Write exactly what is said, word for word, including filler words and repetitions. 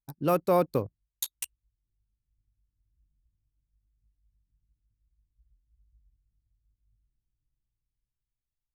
lọ́tọ̀ọ̀tọ̀.